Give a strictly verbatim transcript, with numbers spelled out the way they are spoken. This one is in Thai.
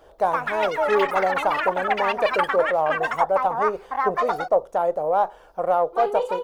การให้คือแมลงสาบตรงนั้นนั้นจะเป็นตัวปลอมนะครับแล้วทำให้คุณผู้หญิงตกใจแต่ว่าเราก็จะไป